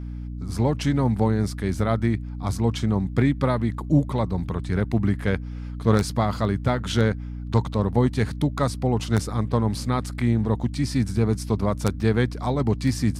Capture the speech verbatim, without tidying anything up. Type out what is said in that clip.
zločinom vojenskej zrady a zločinom prípravy k úkladom proti republike, ktoré spáchali tak, že doktor Vojtech Tuka spoločne s Antonom Snadským v roku devätnásť dvadsaťdeväť alebo